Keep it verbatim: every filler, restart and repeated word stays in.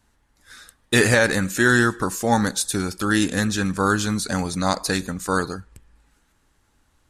It had inferior performance to the three-engine versions and was not taken further.